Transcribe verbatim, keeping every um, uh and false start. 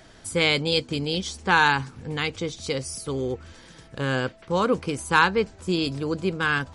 se nije ti ništa, najčešće su e, poruke i saveti ljudima